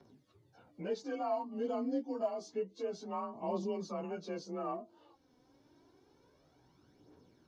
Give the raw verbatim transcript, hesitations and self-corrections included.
next ఇలా మీరు అన్ని కూడా స్కిప్ చేసిన, హౌస్ హోల్డ్ సర్వే చేసిన